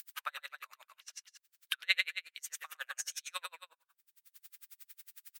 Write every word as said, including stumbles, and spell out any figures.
by my economist. Today, it's the founder and C E O